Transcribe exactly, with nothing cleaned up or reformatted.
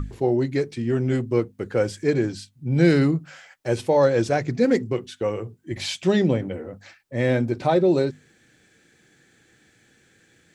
before we get to your new book, because it is new as far as academic books go, extremely new. And the title is